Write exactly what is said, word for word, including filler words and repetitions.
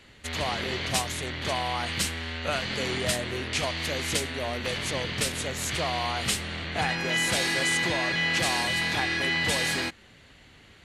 Quietly passing by, and the helicopters in your little bit of sky, and you see the squad cars packed with boys with